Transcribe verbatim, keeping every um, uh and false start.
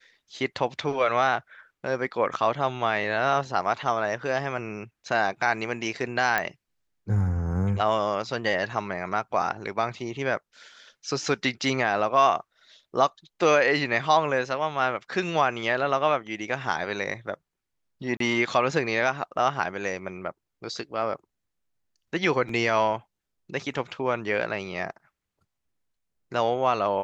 คิดทบทวนว่าเออไปโกรธเขาทำไมแล้วเราสามารถทำอะไรเพื่อให้มันสถานการณ์นี้มันดีขึ้นได้อ่าเราส่วนใหญ่จะทำอย่างนั้นมากกว่าหรือบางทีที่แบบสุดๆจริงๆอ่ะเราก็ล็อกตัวเองอยู่ในห้องเลยสักประมาณแบบครึ่งวันเงี้ยแล้วเราก็แบบอยู่ดีก็หายไปเลยแบบอยู่ดีความรู้สึกนี้แล้วก็แล้วก็หายไปเลยมันแบบรู้สึกว่าแบบได้อยู่คนเดียวได้คิดทบทวนเยอะอะไรเงี้ยแล้วว่าเรา